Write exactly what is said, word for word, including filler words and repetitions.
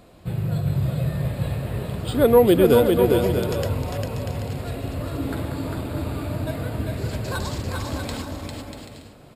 She doesn't normally do that. They do that. Do that.